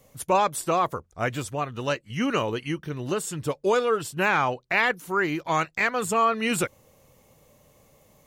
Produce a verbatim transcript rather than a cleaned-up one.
It's Bob Stauffer. I just wanted to let you know that you can listen to Oilers Now ad-free on Amazon Music.